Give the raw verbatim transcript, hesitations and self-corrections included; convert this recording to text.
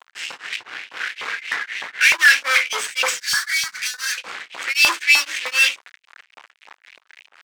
My number is six five eight three three three